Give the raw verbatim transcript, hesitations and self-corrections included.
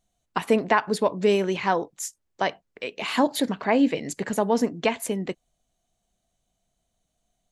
I think that was what really helped. Like, it helped with my cravings because I wasn't getting the